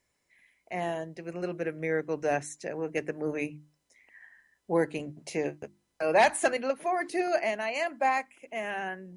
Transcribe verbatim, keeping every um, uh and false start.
And with a little bit of miracle dust, we'll get the movie working too. So that's something to look forward to. And I am back, and